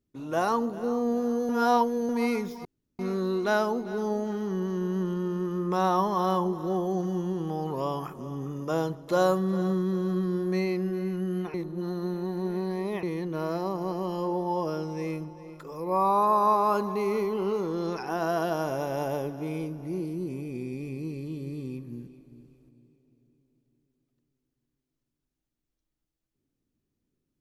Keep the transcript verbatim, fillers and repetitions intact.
لهم مثلهم معهم رحمة من عندنا وذكرى للعابدين.